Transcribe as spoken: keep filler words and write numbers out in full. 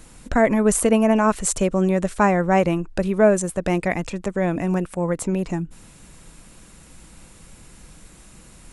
Partner was sitting at an office table near the fire writing, but he rose as the banker entered the room and went forward to meet him.